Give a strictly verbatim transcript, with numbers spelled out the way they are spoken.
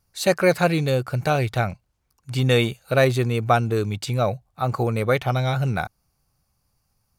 सेक्रेथारिनो खोन्थाहैथां दिनै रायजोनि बान्दो मिथिङाव आंखौ नेबाय थानाङा होन्ना।